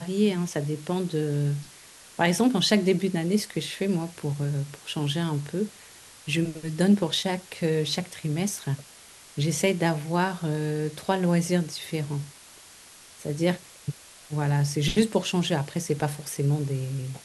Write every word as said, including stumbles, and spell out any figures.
varier, hein, ça dépend de... Par exemple, en chaque début d'année, ce que je fais, moi, pour, euh, pour changer un peu, je me donne pour chaque, euh, chaque trimestre, j'essaye d'avoir euh, trois loisirs différents. C'est-à-dire, voilà, c'est juste pour changer. Après, c'est pas forcément des,